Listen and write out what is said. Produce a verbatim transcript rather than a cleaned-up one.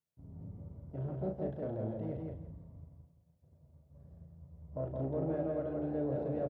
यहाँ पर सेट कर लेना, ठीक है। और कीबोर्ड में एरो बटन मिल जाएगा, उससे भी आप